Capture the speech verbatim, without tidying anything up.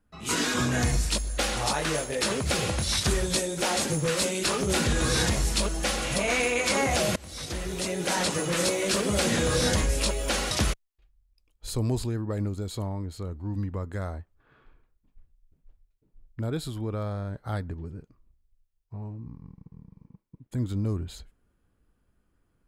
So mostly everybody knows that song. It's uh, Groove Me by Guy. Now this is what I, I did with it. Um, things to notice.